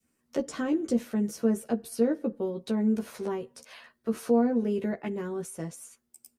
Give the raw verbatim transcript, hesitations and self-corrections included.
The time difference was observable during the flight, before later analysis.